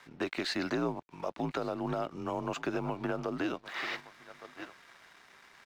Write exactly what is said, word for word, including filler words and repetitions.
de que si el dedo apunta a la luna, no nos quedemos mirando al dedo.